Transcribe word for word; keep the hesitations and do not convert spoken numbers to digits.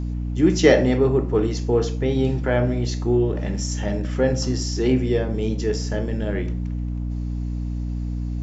Joo Chiat Neighbourhood Police Post, Peiying Primary School and Saint Francis Xavier Major Seminary.